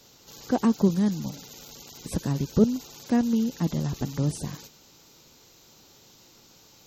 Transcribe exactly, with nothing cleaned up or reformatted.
keagungan-Mu, sekalipun kami adalah pendosa.